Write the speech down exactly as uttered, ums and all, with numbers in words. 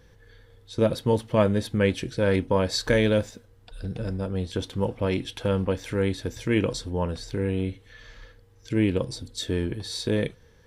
So that's multiplying this matrix A by a scalar, and, and that means just to multiply each term by three. So three lots of one is three, three lots of two is six,